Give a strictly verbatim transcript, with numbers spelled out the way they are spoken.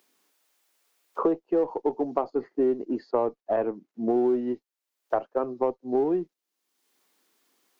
Cliciwch o gwmpas y llun isod er mwy darganfod mwy.